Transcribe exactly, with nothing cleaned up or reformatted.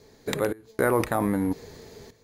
But that'll come in